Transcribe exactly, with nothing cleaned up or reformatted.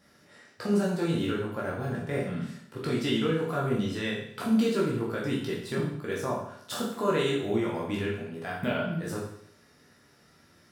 통상적인 일월 효과라고 하는데 음. 보통 이제 일월 효과면 이제 통계적인 효과도 있겠죠. 음. 그래서 첫 거래일 오 영업일을 봅니다. 네. 그래서